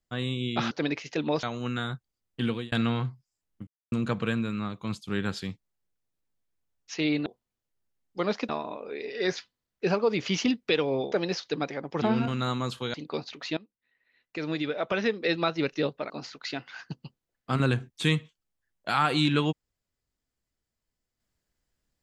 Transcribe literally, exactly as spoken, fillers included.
Ahí Ah, también existe el modo. a una y luego ya no, nunca aprendes, ¿no? A construir así. Sí, no. Bueno, es que no, es, es algo difícil, pero también es su temática, ¿no? Por Y uno nada más juega. sin construcción, que es muy divertido. Aparece, es más divertido para construcción. Ándale, sí. Ah, y luego